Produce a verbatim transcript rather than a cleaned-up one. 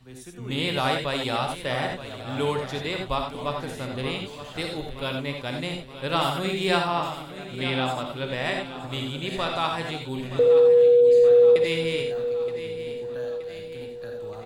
में राय भाई आस्तै लोड़चदे बक्ख-बक्ख संदरें ते उपकरणें कन्नै र्हान होई गेआ हा। मेरा मतलब ऐ, मिगी निं पता हा जे गुल्ली दे हे।